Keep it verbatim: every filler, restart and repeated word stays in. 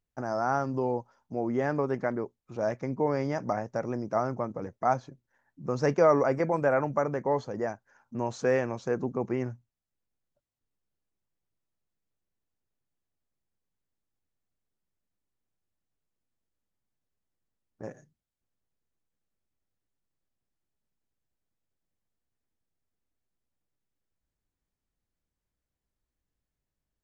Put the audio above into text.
nadando, moviéndote, en cambio, tú sabes que en Coveñas vas a estar limitado en cuanto al espacio. Entonces hay que, evalu- hay que ponderar un par de cosas ya. No sé, no sé, ¿tú qué opinas? Eh,